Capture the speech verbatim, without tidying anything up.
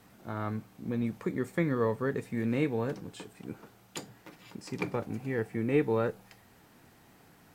um, when you put your finger over it, if you enable it, which if you, you can see the button here, if you enable it,